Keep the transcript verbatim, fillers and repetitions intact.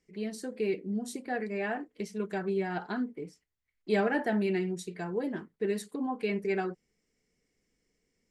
Pienso que música real es lo que había antes y ahora también hay música buena, pero es como que entre la